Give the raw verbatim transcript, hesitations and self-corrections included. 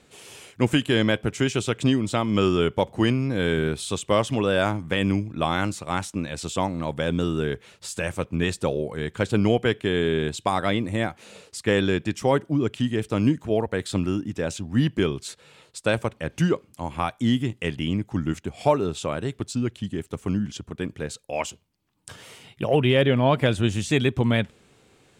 Nu fik uh, Matt Patricia så kniven sammen med uh, Bob Quinn, uh, så spørgsmålet er, hvad nu Lions resten af sæsonen, og hvad med uh, Stafford næste år? Uh, Christian Norbæk uh, sparker ind her. Skal uh, Detroit ud og kigge efter en ny quarterback som led i deres rebuild? Stafford er dyr og har ikke alene kunne løfte holdet, så er det ikke på tide at kigge efter fornyelse på den plads også? Jo, det er det jo nok. Altså, hvis vi ser lidt på Matt